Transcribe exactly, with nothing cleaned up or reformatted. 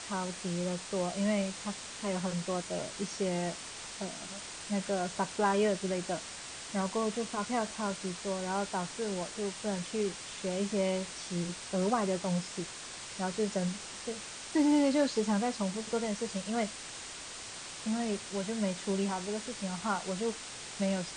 超级的多，因为它它有很多的一些呃那个 supplier 之类的，然后过后就发票超级多，然后导致我就不能去学一些其额外的东西，然后就真就对对对，就时常在重复做这件事情，因为因为我就没处理好这个事情的话，我就没有